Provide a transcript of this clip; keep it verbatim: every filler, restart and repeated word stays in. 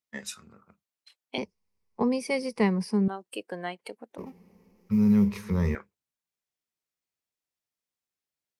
ね、そんなの。え、お店自体もそんな大きくないってこと？そんなに大きくないよ。